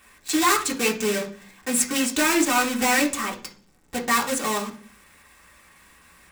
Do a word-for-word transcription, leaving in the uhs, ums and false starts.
She laughed a great deal, and squeezed Dorry's arm very tight, but that was all.